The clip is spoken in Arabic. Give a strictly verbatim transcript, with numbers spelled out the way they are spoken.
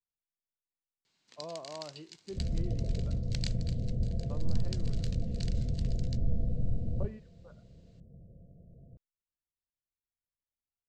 اه اه، هي سيلف هيلينج بقى. طب ما حلو ده. طيب.